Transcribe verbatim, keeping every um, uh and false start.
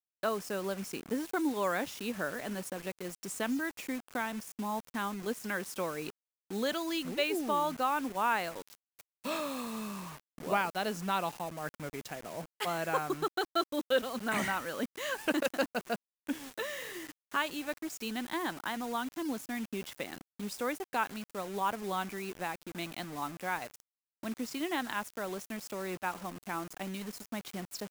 Oh, so let me see. This is from Laura, she, her, and the subject is December True Crime Small Town Listener Story. Little League Ooh. Baseball Gone Wild. Wow, that is not a Hallmark movie title. But, um... Little, no, not really. Hi, Eva, Christine, and Em. I'm a longtime listener and huge fan. Your stories have gotten me through a lot of laundry, vacuuming, and long drives. When Christine and Em asked for a listener story about hometowns, I knew this was my chance to